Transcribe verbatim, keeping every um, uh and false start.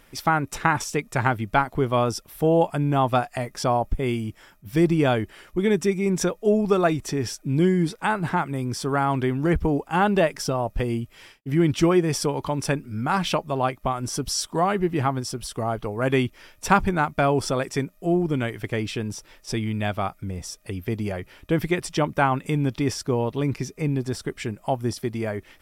It's fantastic to have you back with us for another X R P video. We're going to dig into all the latest news and happenings surrounding Ripple and X R P. If you enjoy this sort of content, mash up the like button, subscribe if you haven't subscribed already, tapping that bell, selecting all the notifications so you never miss a video. Don't forget to jump down in the Discord, link is in the description of this video.